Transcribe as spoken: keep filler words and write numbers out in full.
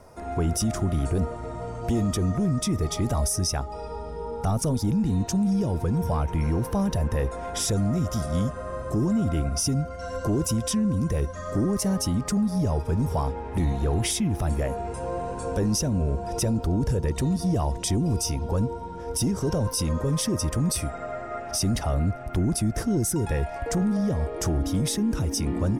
为基础理论，辩证论治的指导思想，打造引领中医药文化旅游发展的省内第一、国内领先、国际知名的国家级中医药文化旅游示范园。本项目将独特的中医药植物景观结合到景观设计中去，形成独具特色的中医药主题生态景观，